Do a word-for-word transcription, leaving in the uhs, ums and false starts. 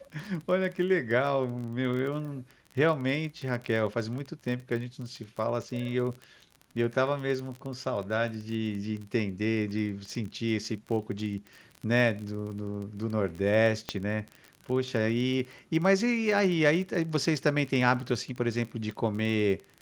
Olha que legal, meu, eu não- realmente, Raquel, faz muito tempo que a gente não se fala assim, e eu e eu tava mesmo com saudade de, de entender, de sentir esse pouco de, né, do, do, do Nordeste, né? Poxa, e, e mas e aí, aí t- vocês também têm hábito assim, por exemplo, de comer